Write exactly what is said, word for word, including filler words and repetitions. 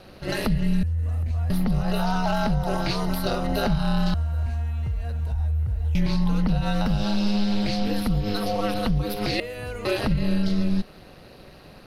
Окунуться вдаль, я так хочу туда. Безумно можно быть первым.